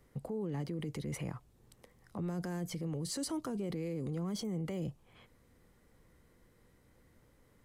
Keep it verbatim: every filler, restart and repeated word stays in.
고 라디오를 들으세요. 엄마가 지금 옷 수선 가게를 운영하시는데